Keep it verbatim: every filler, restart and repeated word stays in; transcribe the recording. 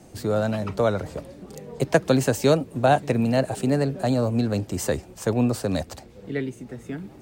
ciudadana en toda la región. Esta actualización va a terminar a fines del año dos mil veintiséis, segundo semestre. ¿Y la licitación?